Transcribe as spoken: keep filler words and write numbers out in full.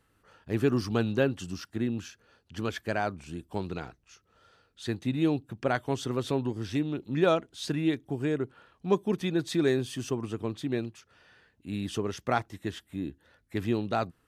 em ver os mandantes dos crimes desmascarados e condenados. Sentiriam que, para a conservação do regime, melhor seria correr uma cortina de silêncio sobre os acontecimentos e sobre as práticas que, que haviam dado